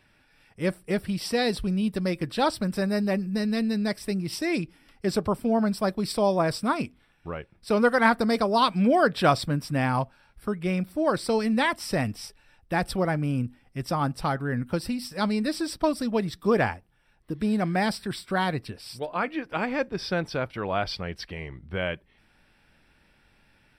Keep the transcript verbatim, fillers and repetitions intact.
If if he says we need to make adjustments, and then then then, then the next thing you see is a performance like we saw last night. Right. So they're going to have to make a lot more adjustments now for Game Four. So in that sense, that's what I mean. It's on Todd Reirden because he's. I mean, this is supposedly what he's good at, the being a master strategist. Well, I just I had the sense after last night's game that